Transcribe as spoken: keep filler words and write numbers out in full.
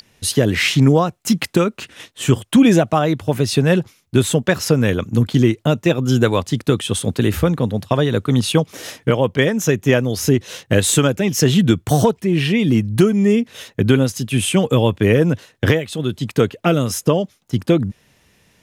social chinois TikTok sur tous les appareils professionnels de son personnel. Donc il est interdit d'avoir TikTok sur son téléphone quand on travaille à la Commission européenne. Ça a été annoncé ce matin. Il s'agit de protéger les données de l'institution européenne. Réaction de TikTok à l'instant. TikTok